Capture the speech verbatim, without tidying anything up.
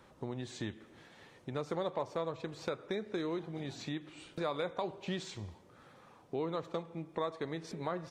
no município. E na semana passada nós tínhamos setenta e oito municípios de alerta altíssimo. Hoje nós estamos com praticamente mais de